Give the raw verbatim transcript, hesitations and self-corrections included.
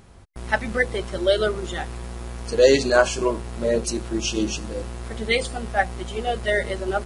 Happy birthday to Layla Rujak. Today is National Manatee Appreciation Day. For today's fun fact, did you know there is enough